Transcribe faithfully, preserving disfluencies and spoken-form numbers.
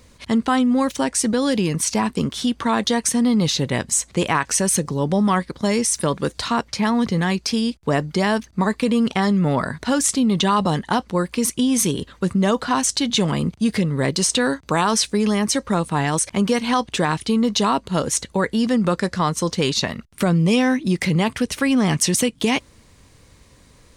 and find more flexibility in staffing key projects and initiatives. They access a global marketplace filled with top talent in I T, web dev, marketing, and more. Posting a job on Upwork is easy. With no cost to join, you can register, browse freelancer profiles, and get help drafting a job post or even book a consultation. From there, you connect with freelancers that get